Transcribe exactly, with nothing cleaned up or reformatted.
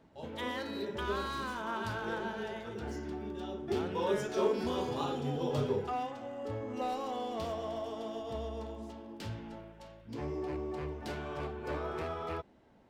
And I, under the moon of love.